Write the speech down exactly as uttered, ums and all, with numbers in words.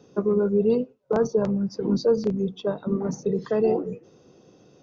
abo babiri bazamutse umusozi bica abo basirikare